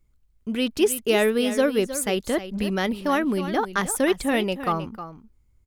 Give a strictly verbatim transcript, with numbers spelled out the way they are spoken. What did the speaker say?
British এয়াৰৱেইজৰ ৱেবছাইটত বিমান সেৱাৰ মূল্য আচৰিত ধৰণে কম।